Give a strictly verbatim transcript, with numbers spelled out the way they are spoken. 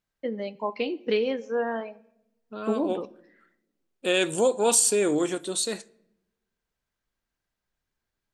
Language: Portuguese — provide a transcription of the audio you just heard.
né, em qualquer empresa, em Ah, tudo. ó, é, vo- você hoje, eu tenho certeza.